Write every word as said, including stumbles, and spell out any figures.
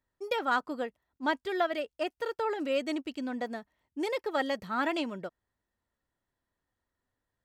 എൻറെ വാക്കുകൾ മറ്റുള്ളവരെ എത്രത്തോളം വേദനിപ്പിക്കുന്നുണ്ടെന്ന് നിനക്ക് വല്ല ധാരണയുമുണ്ടോ?